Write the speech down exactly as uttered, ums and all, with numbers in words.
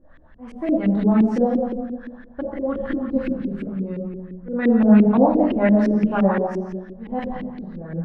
I say it to myself, but they would come differently from you, remembering all the errors and trials you have had to learn.